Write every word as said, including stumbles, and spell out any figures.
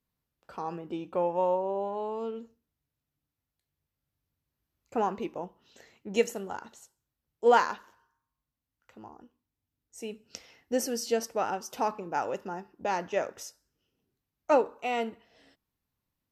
Comedy gold. Come on, people. Give some laughs. Laugh. Come on. See, this was just what I was talking about with my bad jokes. Oh, and